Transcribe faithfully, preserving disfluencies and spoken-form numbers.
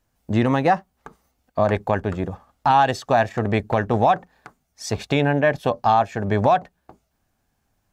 Zero में गया और equal to zero. Are square should be equal to what, sixteen hundred, so are should be what